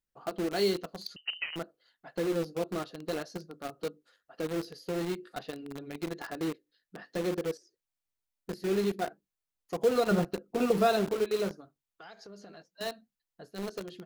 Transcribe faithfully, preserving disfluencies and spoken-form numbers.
خاطر لاي تخصص محتاجين ادرس بطنه عشان ده الاساس بتاع الطب، محتاج ادرس هيستولوجي عشان لما يجي لي تحاليل، محتاج ادرس فسيولوجي. ف... فكله انا بهت... كله فعلا كله ليه لازمه، بعكس مثلا اسنان اسنان مثلا مش